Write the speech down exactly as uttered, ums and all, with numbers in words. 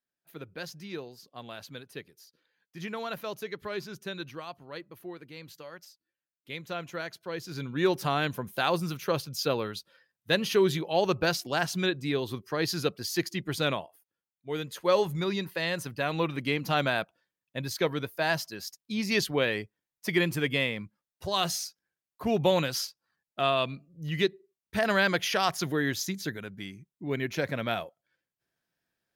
for the best deals on last-minute tickets. Did you know N F L ticket prices tend to drop right before the game starts? Game Time tracks prices in real time from thousands of trusted sellers, then shows you all the best last-minute deals with prices up to sixty percent off. More than twelve million fans have downloaded the Game Time app and discover the fastest, easiest way to get into the game. Plus, cool bonus, um, you get panoramic shots of where your seats are going to be when you're checking them out.